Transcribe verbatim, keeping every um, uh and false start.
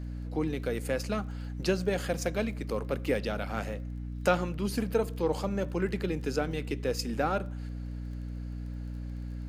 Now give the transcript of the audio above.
खोलने का यह फैसला जज्बे खैरसगाली के तौर पर किया जा रहा है। ताहम दूसरी तरफ तोरखम में पॉलिटिकल इंतजामिया के तहसीलदार